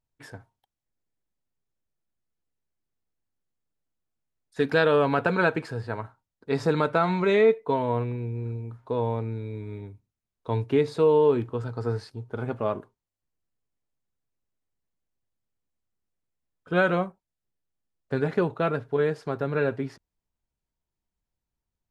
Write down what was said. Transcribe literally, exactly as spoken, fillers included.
Alexa. Sí, claro, Matambre a la pizza se llama. Es el matambre con, con, con queso y cosas, cosas así. Tendrás que probarlo. Claro, tendrás que buscar después matambre a la pizza.